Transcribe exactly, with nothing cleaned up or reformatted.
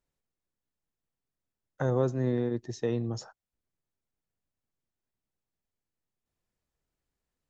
آه، وزني تسعين مثلا.